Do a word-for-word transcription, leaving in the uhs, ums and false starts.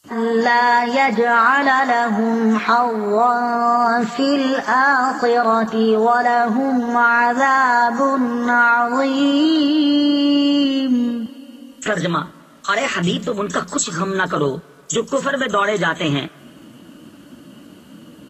ألا يجعل لهم حظا في الآخرة ولهم عذاب عظيم। तर्जुमा, अरे हबीब तुम उनका कुछ गम न करो जो कुफर में दौड़े जाते हैं।